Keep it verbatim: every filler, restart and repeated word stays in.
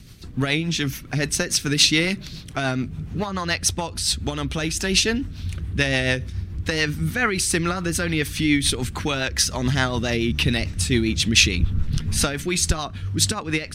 range of headsets for this year. Um, one on Xbox, one on PlayStation. They're they're very similar. There's only a few sort of quirks on how they connect to each machine. So if we start, we'll start with the Xbox.